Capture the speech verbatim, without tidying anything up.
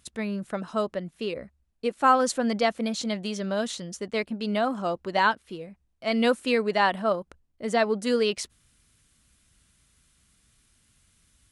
springing from hope and fear. It follows from the definition of these emotions that there can be no hope without fear, and no fear without hope, as I will duly explain.